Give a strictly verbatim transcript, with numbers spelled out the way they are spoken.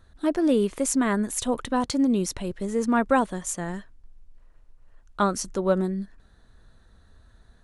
I believe this man that's talked about in the newspapers is my brother, sir, answered the woman.